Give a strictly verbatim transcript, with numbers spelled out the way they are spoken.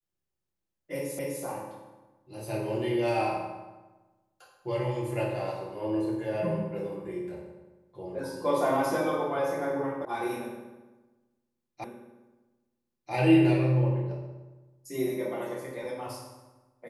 Es exacto. Las albóndigas fueron un fracaso, no, no se quedaron redonditas. Con Es cosa, no hacerlo como hacen algunas harinas. harina, la albóndiga. Sí, de que para que se quede más.